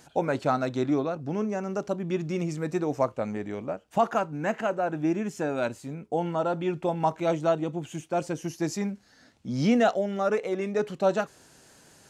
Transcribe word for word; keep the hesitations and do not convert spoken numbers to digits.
O mekana geliyorlar. Bunun yanında tabii bir din hizmeti de ufaktan veriyorlar. Fakat ne kadar verirse versin, onlara bir ton makyajlar yapıp süslerse süslesin, yine onları elinde tutacak.